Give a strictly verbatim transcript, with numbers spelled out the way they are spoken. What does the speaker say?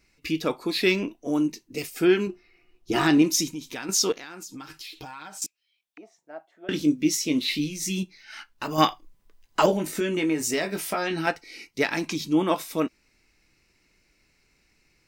Peter Cushing. Und der Film, ja, nimmt sich nicht ganz so ernst, macht Spaß, ist natürlich ein bisschen cheesy, aber auch ein Film, der mir sehr gefallen hat, der eigentlich nur noch von